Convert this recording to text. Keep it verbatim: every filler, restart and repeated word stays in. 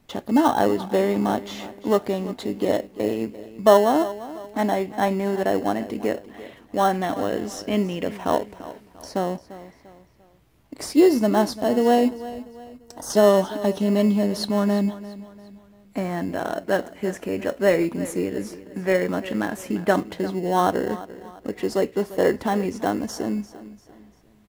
check them out. I was very much looking to get a boa, and I, I knew that I wanted to get one that was in need of help. So, excuse the mess, by the way. So, I came in here this morning, and uh, that's his cage up there. You can see it is very much a mess. He dumped his water, which is like the third time he's done this in